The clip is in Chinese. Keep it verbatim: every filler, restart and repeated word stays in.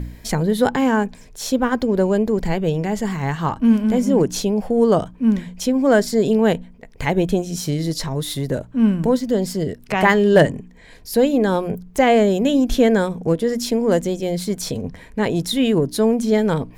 想着说哎呀七八度的温度台北应该是还好，嗯嗯嗯，但是我轻忽了，嗯，轻忽了是因为台北天气其实是潮湿的，嗯，波士顿是干冷，所以呢在那一天呢我就是轻忽了这件事情，那以至于我中间呢